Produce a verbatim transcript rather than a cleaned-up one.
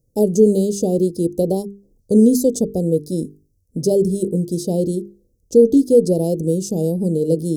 ارجن نے شاعری کی ابتدا انیس سو چھپن میں کی۔ جلد ہی ان کی شاعری چوٹی کے جرائد میں شائع ہونے لگی۔